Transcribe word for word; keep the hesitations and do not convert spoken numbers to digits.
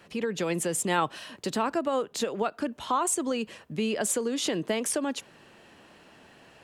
Peter joins us now to talk about what could possibly be a solution. Thanks so much.